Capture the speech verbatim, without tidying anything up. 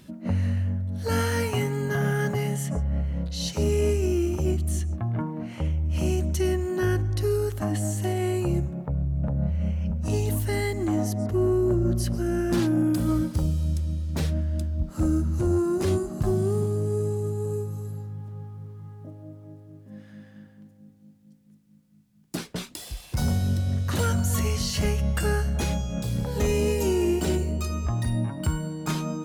Lying on his sheets, he did not do the same. Even his boots were on. Ooh, ooh, ooh. Clumsy shaker.